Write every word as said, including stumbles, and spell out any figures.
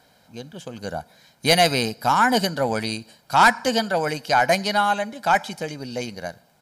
என்று சொல்கிறார். எனவே காணுகின்ற ஒளி காட்டுகின்ற ஒளிக்கு அடங்கினாலன்றி காட்சி தெளிவில்லைங்கிறார்.